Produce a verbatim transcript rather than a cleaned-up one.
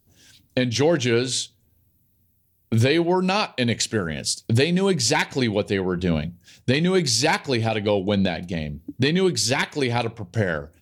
And Georgia's, they were not inexperienced. They knew exactly what they were doing. They knew exactly how to go win that game. They knew exactly how to prepare.